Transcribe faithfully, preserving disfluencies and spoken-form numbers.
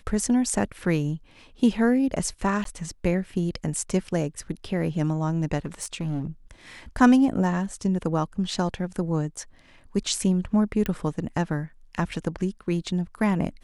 prisoner set free, he hurried as fast as bare feet and stiff legs would carry him along the bed of the stream, coming at last into the welcome shelter of the woods, which seemed more beautiful than ever after the bleak region of granite